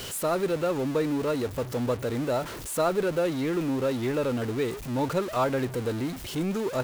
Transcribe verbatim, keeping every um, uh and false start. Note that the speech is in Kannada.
ಸಾವಿರದ ಒಂಬೈನೂರ ಎಪ್ಪತ್ತೊಂಬತ್ತರಿಂದ ಸಾವಿರದ ಏಳುನೂರ ಏಳರ ನಡುವೆ ಮೊಘಲ್ ಆಡಳಿತದಲ್ಲಿ ಹಿಂದೂ